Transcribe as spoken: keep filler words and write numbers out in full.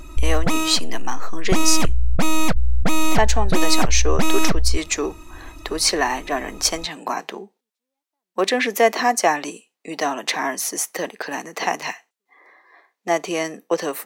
也有女性的蛮横任性。他创作的小说独出机杼，读起来让人牵肠挂肚。我正是在他家里遇到了查尔斯·斯特里克兰的太太。那天沃特夫